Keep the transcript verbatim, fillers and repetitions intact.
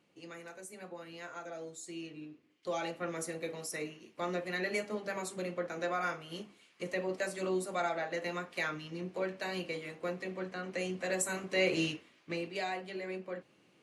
imagínate si me ponía a traducir toda la información que conseguí. Cuando al final del día esto es un tema súper importante para mí, este podcast yo lo uso para hablar de temas que a mí me importan y que yo encuentro importantes e interesantes, y maybe a alguien le va a importar.